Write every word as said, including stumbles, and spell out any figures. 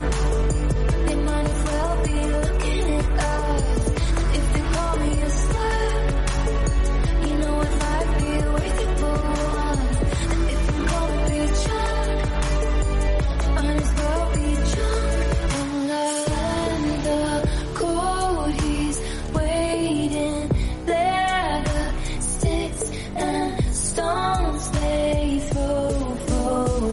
They might as well be looking at us. If they call me a slut, you know I might be worth it for once. And if you call me a chunk, might as well be drunk. And I the cold, he's waiting there. The sticks and stones they throw for